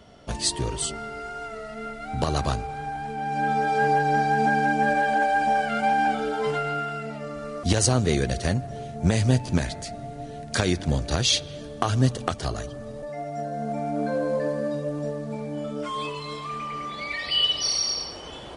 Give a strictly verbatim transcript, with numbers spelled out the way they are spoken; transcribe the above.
istiyoruz. Balaban. Yazan ve yöneten Mehmet Mert. Kayıt montaj Ahmet Atalay.